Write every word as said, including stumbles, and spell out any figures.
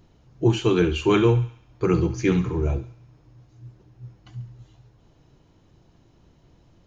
Uso del suelo, producción rural.